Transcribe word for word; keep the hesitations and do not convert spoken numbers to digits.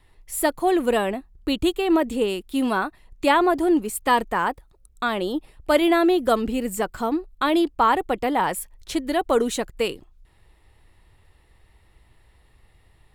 सखोल व्रण पीठिकेमध्ये किंवा त्यामधून विस्तारतात आणि परिणामी गंभीर जखम आणि पारपटलास छिद्र पडू शकते.